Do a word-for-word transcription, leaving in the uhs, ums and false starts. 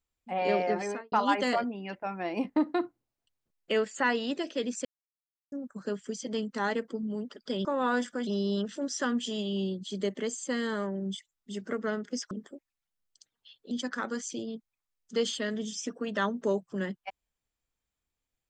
Eu É, eu eu ia saí falar isso da a minha também. eu saí daquele sedentarismo, porque eu fui sedentária por muito tempo, psicológico, e em função de, de depressão, de, de problema psicológico, a gente acaba se deixando de se cuidar um pouco, né?